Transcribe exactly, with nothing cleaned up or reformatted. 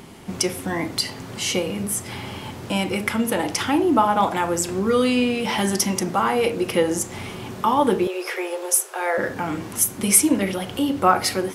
different shades, and it comes in a tiny bottle, and I was really hesitant to buy it because all the B B creams are, um, they seem they're like eight bucks for the